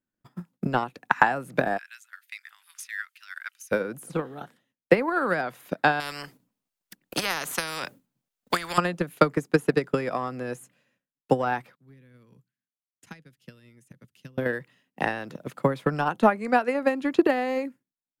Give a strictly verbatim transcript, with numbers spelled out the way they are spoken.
Not as bad as our female serial killer episodes. Those were rough. They were rough. Um, yeah, so we wanted to focus specifically on this Black Widow type of killings, type of killer. And, of course, we're not talking about the Avenger today.